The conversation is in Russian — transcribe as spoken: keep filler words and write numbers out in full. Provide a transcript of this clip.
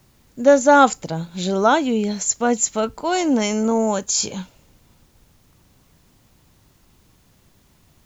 До завтра. Желаю я спать спокойной ночи.